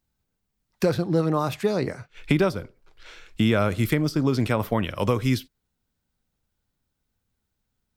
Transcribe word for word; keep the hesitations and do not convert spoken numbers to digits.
doesn't live in Australia. He doesn't. He uh, he famously lives in California, although he's